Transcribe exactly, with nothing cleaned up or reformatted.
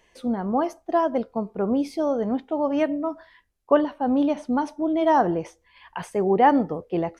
Es una muestra del compromiso de nuestro gobierno con las familias más vulnerables, asegurando que el acceso